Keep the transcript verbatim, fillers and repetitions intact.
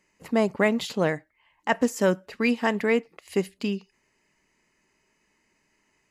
with Meg Rentschler, episode three hundred fifty.